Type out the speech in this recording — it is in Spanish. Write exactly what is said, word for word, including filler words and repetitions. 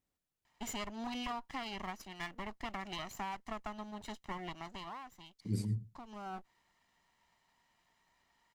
ser muy loca e irracional, pero que en realidad está tratando muchos problemas de base, Sí, sí. como